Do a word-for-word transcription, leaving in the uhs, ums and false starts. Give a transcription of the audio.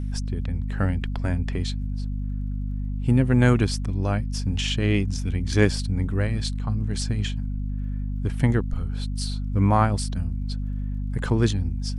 nested in currant plantations. He never noticed the lights and shades that exist in the grayest conversation, the finger posts, the milestones, the collisions,